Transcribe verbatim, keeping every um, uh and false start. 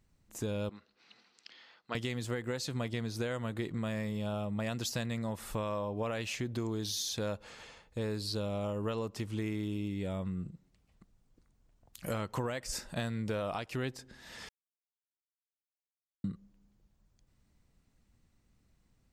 the, my game is very aggressive. My game is there. My my uh, my understanding of uh, what I should do is uh, is uh, relatively um, uh, correct and uh, accurate.